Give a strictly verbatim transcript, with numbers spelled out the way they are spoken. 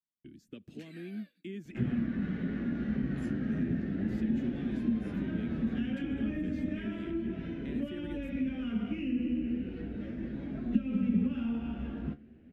The plumbing is in. Centralized water cooling coming to an office near you. And if you ever get